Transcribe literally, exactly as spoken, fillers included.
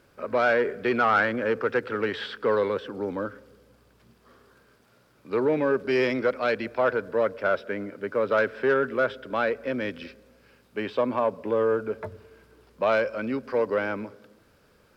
uh, by denying a particularly scurrilous rumor. The rumor being that I departed broadcasting because I feared lest my image be somehow blurred by a new program